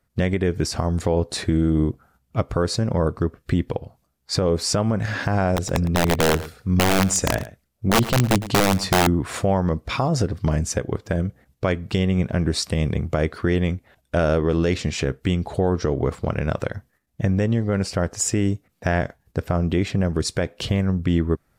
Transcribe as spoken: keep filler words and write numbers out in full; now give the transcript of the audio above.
negative is harmful to a person or a group of people. So if someone has a negative mindset, we can begin to form a positive mindset with them by gaining an understanding, by creating a relationship, being cordial with one another. And then you're going to start to see that the foundation of respect can be re-